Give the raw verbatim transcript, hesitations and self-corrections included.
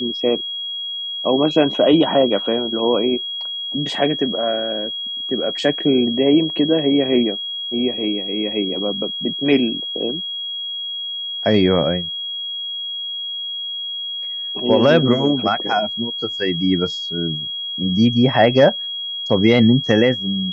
مثال، او مثلا في اي حاجه، فاهم اللي هو ايه، مش حاجه تبقى تبقى بشكل دايم كده، هي هي هي هي هي هي ب- ب- بتمل، فاهم. ايوه ايوه. هي والله دي يا برو معاك الفكره. حق في نقطة زي دي، بس دي دي حاجة طبيعي ان انت لازم